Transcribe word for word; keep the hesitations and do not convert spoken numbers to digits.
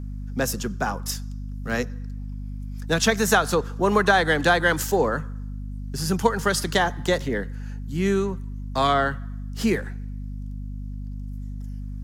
Message about, right? Now check this out. So one more diagram, diagram four. This is important for us to get here. You are here.